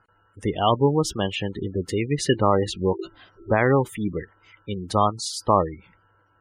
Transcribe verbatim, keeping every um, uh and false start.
The album was mentioned in the David Sedaris book "Barrel Fever" in Don's story.